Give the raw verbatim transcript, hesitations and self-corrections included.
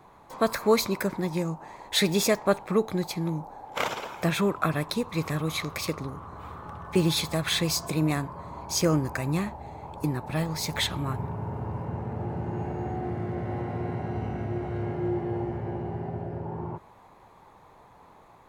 Подхвостников надел, шестьдесят подплуг натянул. Тажур араки приторочил к седлу. Пересчитав шесть стремян, сел на коня и направился к шаману.